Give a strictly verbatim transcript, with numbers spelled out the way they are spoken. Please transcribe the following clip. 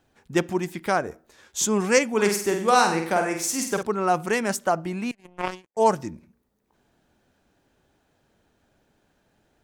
de purificare. Sunt reguli exterioare care există până la vremea stabilirii noi ordini.